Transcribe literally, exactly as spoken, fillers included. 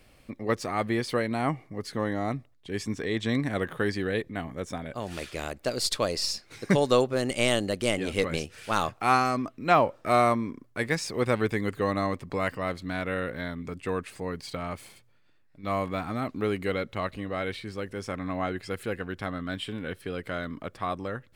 What's obvious right now? What's going on? Jason's aging at a crazy rate. No, that's not it. Oh, my God. That was twice. The cold open, and again, yeah, you hit twice. me. Wow. Um, no, um, I guess with everything with going on with the Black Lives Matter and the George Floyd stuff and all of that, I'm not really good at talking about issues like this. I don't know why, because I feel like every time I mention it, I feel like I'm a toddler